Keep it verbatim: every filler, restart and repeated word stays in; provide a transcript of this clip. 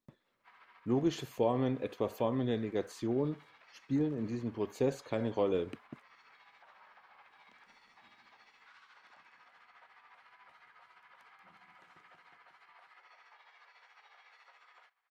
Logische Formen, etwa Formen der Negation, spielen in diesem Prozess keine Rolle.